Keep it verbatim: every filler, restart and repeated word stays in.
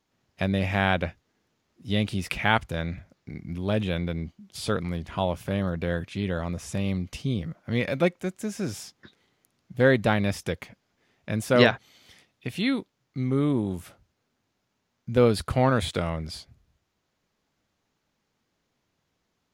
and they had Yankees captain, legend, and certainly Hall of Famer Derek Jeter on the same team. I mean, like this is very dynastic. And so yeah. if you move those cornerstones,